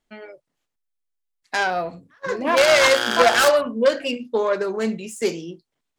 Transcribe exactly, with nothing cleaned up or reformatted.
Oh, no. Yes, but I was looking for the Windy City.